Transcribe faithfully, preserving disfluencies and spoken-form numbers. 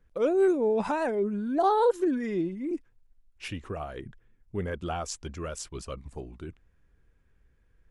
"Oh, how lovely!" she cried, when at last the dress was unfolded.